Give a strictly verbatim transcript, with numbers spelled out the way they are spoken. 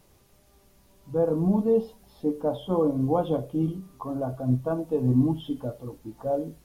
Bermúdez se casó en Guayaquil con la cantante de música tropical